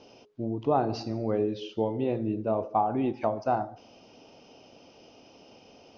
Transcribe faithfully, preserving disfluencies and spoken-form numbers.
武断行为所面临的法律挑战。